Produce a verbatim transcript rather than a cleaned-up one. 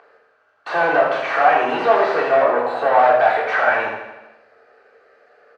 Turned up to training. He's obviously not required back at training.